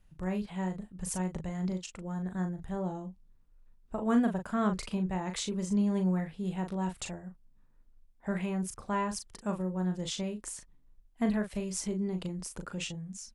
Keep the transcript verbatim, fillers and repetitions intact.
bright head beside the bandaged one on the pillow. But when the Vicomte came back, she was kneeling where he had left her, her hands clasped over one of the shakes, and her face hidden against the cushions.